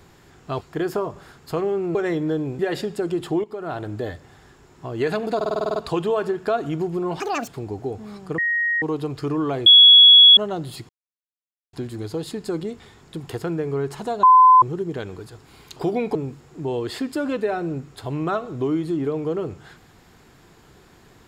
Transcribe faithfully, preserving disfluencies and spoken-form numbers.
어, 그래서 저는 이번에 있는 인디아 실적이 좋을 거는 아는데 어, 예상보다 더 좋아질까? 이 부분은 확인하고 싶은 거고 음. 그런 좀 들어올라 있는 편안한 주식들 중에서 실적이 좀 개선된 걸 찾아가는 흐름이라는 거죠. 고금권 뭐 실적에 대한 전망, 노이즈 이런 거는